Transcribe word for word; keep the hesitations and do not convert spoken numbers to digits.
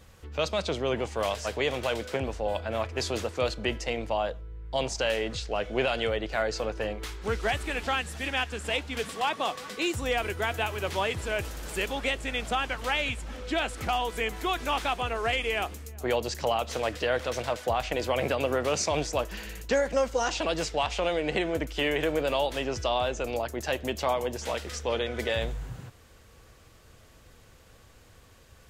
First match was really good for us. Like, we haven't played with Quinn before, and like this was the first big team fight on stage, like with our new A D carry sort of thing. Regret's going to try and spin him out to safety, but Swiper easily able to grab that with a blade surge. Sybil gets in in time, but Raze just culls him. Good knock up on a radio. We all just collapse, and like Derek doesn't have flash, and he's running down the river, so I'm just like, Derek, no flash, and I just flash on him and hit him with a Q, hit him with an ult, and he just dies, and like we take mid-turret, we're just like exploding the game.